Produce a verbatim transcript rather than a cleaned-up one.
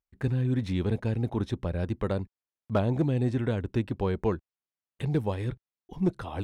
മിടുക്കനായ ഒരു ജീവനക്കാരനെക്കുറിച്ച് പരാതിപ്പെടാൻ ബാങ്ക് മാനേജരുടെ അടുത്തേക്ക് പോയപ്പോൾ എന്റെ വയർ ഒന്ന് കാളി.